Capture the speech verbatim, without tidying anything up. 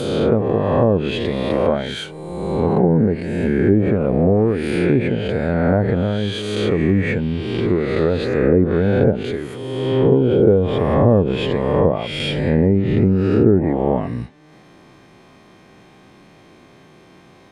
simple harvesting device, or making a more efficient and mechanized solution to address the labor-intensive process of harvesting crops in eighteen thirty-one.